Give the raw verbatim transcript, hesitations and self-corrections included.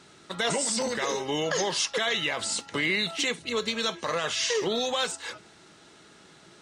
Голубушка, я вспыльчив, и вот именно прошу вас...